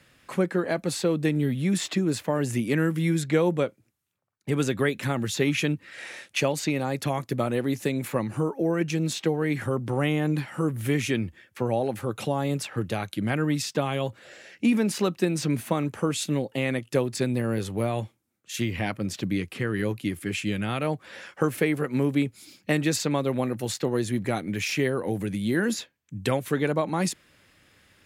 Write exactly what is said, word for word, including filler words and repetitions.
quicker episode than you're used to as far as the interviews go, but it was a great conversation. Chelsea and I talked about everything from her origin story, her brand, her vision for all of her clients, her documentary style, even slipped in some fun personal anecdotes in there as well. She happens to be a karaoke aficionado, her favorite movie, and just some other wonderful stories we've gotten to share over the years. Don't forget about my